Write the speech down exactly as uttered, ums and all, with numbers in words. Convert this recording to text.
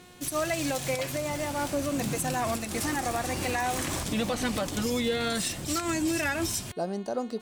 Sola, y lo que es de allá de abajo es donde, empieza la, donde empiezan a robar de qué lado. ¿Y no pasan patrullas? No, es muy raro. Lamentaron que